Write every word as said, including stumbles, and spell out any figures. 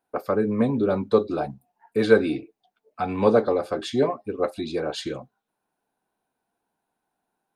preferentment durant tot l'any, és a dir, en mode calefacció i refrigeració.